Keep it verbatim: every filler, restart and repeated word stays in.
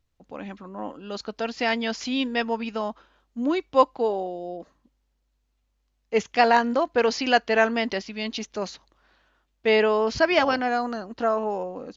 Por ejemplo, ¿no? Los catorce años sí me he movido muy poco escalando, pero sí lateralmente, así bien chistoso. Pero sabía, bueno, era una- un trabajo